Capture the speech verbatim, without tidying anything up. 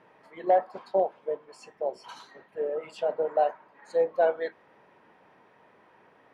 we like to talk when we sit also with uh, each other, like same time with